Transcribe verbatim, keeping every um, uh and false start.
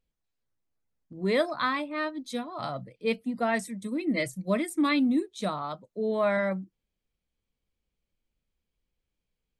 Will I have a job if you guys are doing this? What is my new job? Or